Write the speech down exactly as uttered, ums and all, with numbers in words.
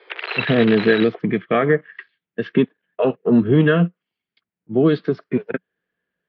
Eine sehr lustige Frage. Es geht auch um Hühner. Wo ist das Gesetz?